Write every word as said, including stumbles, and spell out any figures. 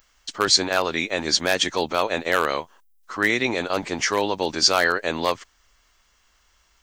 personality and his magical bow and arrow, creating an uncontrollable desire and love